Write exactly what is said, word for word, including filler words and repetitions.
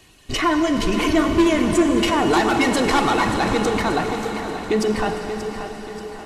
看问题要辩证看，来嘛，辩证看嘛，来来辩证看，来辩证看，来辩证看。